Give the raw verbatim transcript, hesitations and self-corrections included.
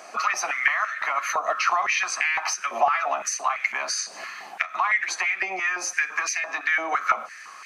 place in America for atrocious acts of violence like this. My understanding is that this had to do with a